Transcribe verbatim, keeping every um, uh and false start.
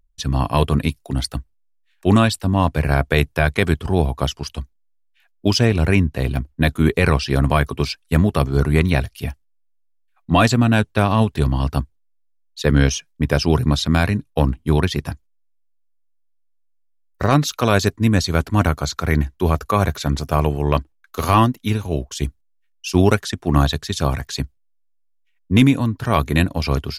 Se maa auton ikkunasta. Punaista maaperää peittää kevyt ruohokasvusto. Useilla rinteillä näkyy erosion vaikutus ja mutavyöryjen jälkiä. Maisema näyttää autiomaalta. Se myös, mitä suurimmassa määrin, on juuri sitä. Ranskalaiset nimesivät Madagaskarin tuhatkahdeksansataaluvulla Grand Île Rouge'ksi, suureksi punaiseksi saareksi. Nimi on traaginen osoitus.